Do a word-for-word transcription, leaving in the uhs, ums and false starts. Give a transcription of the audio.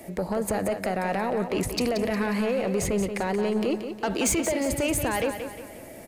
बहुत ज़्यादा करारा और टेस्टी लग रहा है। अब इसे निकाल लेंगे। अब इसी तरह से सारे